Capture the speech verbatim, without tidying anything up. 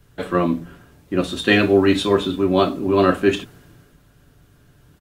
from, you know, sustainable resources. We want we want our fish to